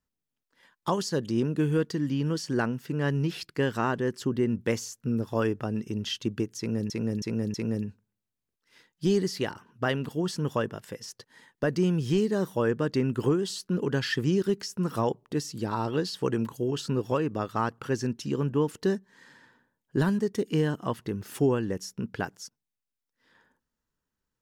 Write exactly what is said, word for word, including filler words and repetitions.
Außerdem gehörte Linus Langfinger nicht gerade zu den besten Räubern in Stibitzingen. Singen, singen, singen. Jedes Jahr beim großen Räuberfest, bei dem jeder Räuber den größten oder schwierigsten Raub des Jahres vor dem großen Räuberrat präsentieren durfte, landete er auf dem vorletzten Platz.